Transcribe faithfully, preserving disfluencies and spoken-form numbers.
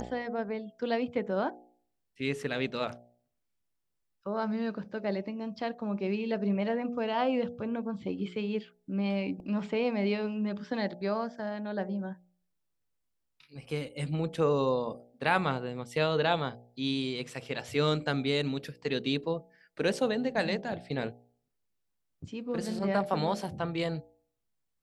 Casa de Papel, ¿tú la viste toda? Sí, se la vi toda. Oh, a mí me costó caleta enganchar, como que vi la primera temporada y después no conseguí seguir. Me, no sé, me dio, me puso nerviosa, no la vi más. Es que es mucho drama, demasiado drama y exageración también, mucho estereotipo, pero eso vende caleta al final. Sí, Por pues eso son vende tan harto. famosas también.